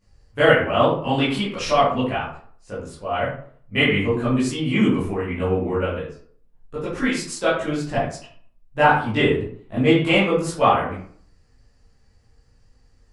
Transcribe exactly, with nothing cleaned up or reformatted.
"Very well, only keep a sharp lookout," said the squire. "Maybe he'll come to see you before you know a word of it." But the priest stuck to his text. That he did, and made game of the squire